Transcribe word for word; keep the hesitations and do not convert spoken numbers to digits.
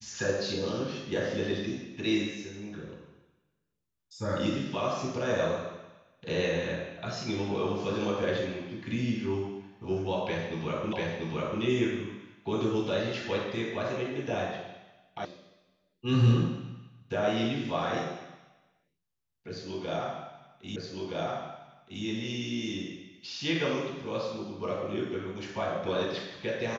sete anos e a filha dele tem treze, se eu não me engano. E Certo. ele fala assim pra ela: é, assim, eu, vou eu vou fazer uma viagem muito incrível, eu vou voar perto do buraco, perto do buraco negro. Quando eu voltar, a gente pode ter quase a mesma idade. Uhum. Daí ele vai pra esse lugar, e esse lugar, e ele chega muito próximo do buraco negro, pega alguns pa- planetas, porque a Terra